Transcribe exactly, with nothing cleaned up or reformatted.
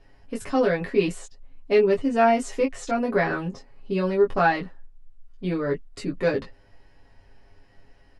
His color increased, and with his eyes fixed on the ground, he only replied, "You are too good."